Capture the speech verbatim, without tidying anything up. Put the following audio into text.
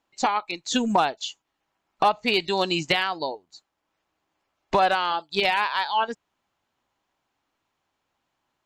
talking too much up here doing these downloads. But um, yeah, I, I honestly.